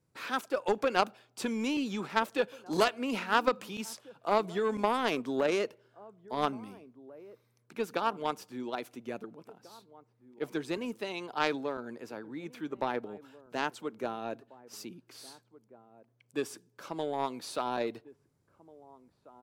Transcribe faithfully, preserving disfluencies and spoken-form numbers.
have to open up to me. You have to let me have a piece of your mind. Lay it on me. Because God wants to do life together with us. If there's anything I learn as I read through the Bible, that's what God seeks. This come alongside